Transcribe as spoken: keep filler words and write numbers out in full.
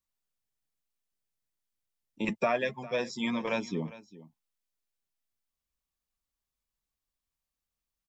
Itália com pezinho no Brasil.